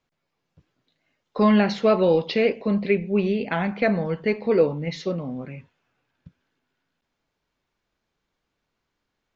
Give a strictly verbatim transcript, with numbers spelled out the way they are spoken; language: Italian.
Con la sua voce contribuì anche a molte colonne sonore.